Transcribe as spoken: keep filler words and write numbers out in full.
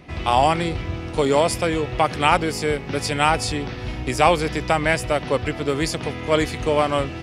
a oni koji ostaju pak nadaju se da će naći i zauzeti ta mesta koja pripadaju visoko kvalifikovanoj